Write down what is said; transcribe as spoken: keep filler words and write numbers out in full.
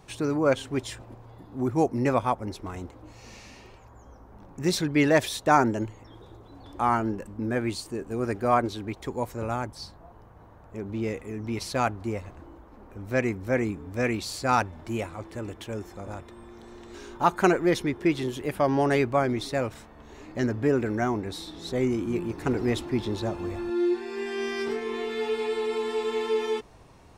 to the worst, which we hope never happens, mind. This will be left standing, and maybe the, the other gardens will be took off the lads. It'll be a, it'll be a sad day. A very, very, very sad day, I'll tell the truth for that. I cannot raise my pigeons if I'm on here by myself in the building round us. Say you, you cannot raise pigeons that way.